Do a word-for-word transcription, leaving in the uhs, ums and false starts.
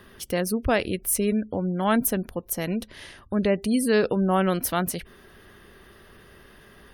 der Super E zehn um neunzehn Prozent und der Diesel um neunundzwanzig Prozent.